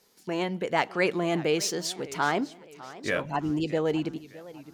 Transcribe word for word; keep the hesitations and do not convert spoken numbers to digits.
land, that great land basis with time. Yeah. So having the ability to be